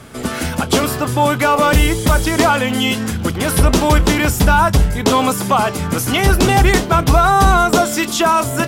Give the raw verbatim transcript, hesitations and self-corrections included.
О чем с тобой говорить, потеряли нить. Быть не с собой, перестать и дома спать. Нас не измерить на глаза сейчас.